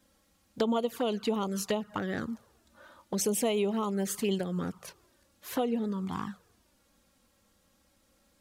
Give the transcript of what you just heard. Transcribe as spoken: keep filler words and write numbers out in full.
De hade följt Johannes döparen. Och sen säger Johannes till dem att följ honom där.